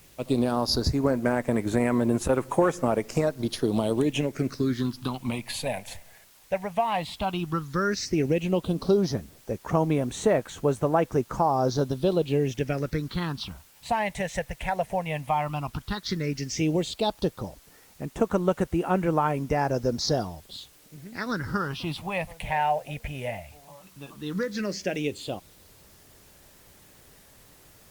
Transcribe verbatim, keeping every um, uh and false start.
the analysis, he went back and examined and said, of course not, it can't be true. My original conclusions don't make sense. The revised study reversed the original conclusion that chromium six was the likely cause of the villagers developing cancer. Scientists at the California Environmental Protection Agency were skeptical and took a look at the underlying data themselves. Mm-hmm. Alan Hirsch is with Cal E P A. The, the original study itself.